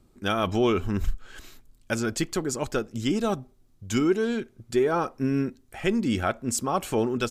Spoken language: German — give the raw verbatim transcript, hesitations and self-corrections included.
Ja, wohl. Also TikTok ist auch da, jeder Dödel, der ein Handy hat, ein Smartphone und das